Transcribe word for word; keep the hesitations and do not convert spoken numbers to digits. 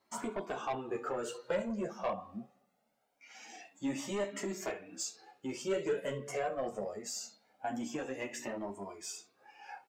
ask people to hum because when you hum, you hear two things. You hear your internal voice and you hear the external voice.